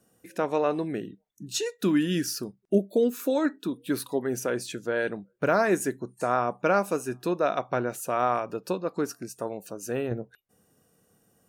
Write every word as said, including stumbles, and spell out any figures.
que estava lá no meio. Dito isso, o conforto que os comensais tiveram para executar, para fazer toda a palhaçada, toda a coisa que eles estavam fazendo,